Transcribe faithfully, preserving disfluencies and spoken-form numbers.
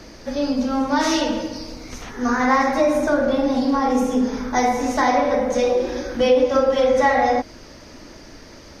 जो मारी महाराज जी सोडे नहीं मारी सी, ऐसी सारे बच्चे बेड़ी तो पेड़ चढ़